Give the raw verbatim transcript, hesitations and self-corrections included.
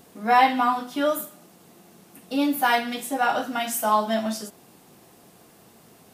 red molecules inside, mix it out with my solvent, which is